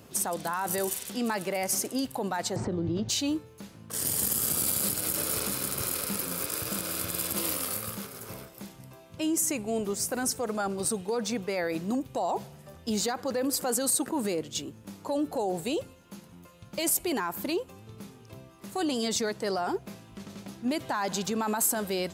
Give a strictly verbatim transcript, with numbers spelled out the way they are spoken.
saudável, emagrece e combate a celulite. Em segundos, transformamos o goji berry num pó e já podemos fazer o suco verde com couve, espinafre, folhinhas de hortelã, metade de uma maçã verde